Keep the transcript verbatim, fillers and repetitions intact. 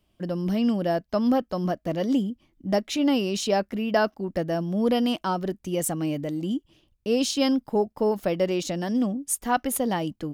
ಸಾವಿರದ ಒಂಬೈನೂರ ತೊಂಬತ್ತೊಂಬತ್ತರಲ್ಲಿ ದಕ್ಷಿಣ ಏಷ್ಯಾ ಕ್ರೀಡಾಕೂಟದ ಮೂರನೇ ಆವೃತ್ತಿಯ ಸಮಯದಲ್ಲಿ ಏಷ್ಯನ್ ಖೋ ಖೋ ಫೆಡರೇಶನ್ ಅನ್ನು ಸ್ಥಾಪಿಸಲಾಯಿತು.